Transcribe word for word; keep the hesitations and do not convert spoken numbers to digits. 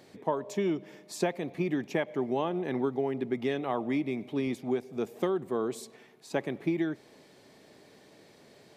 Part two, Second Peter chapter one, and we're going to begin our reading, please, with the third verse, Second Peter.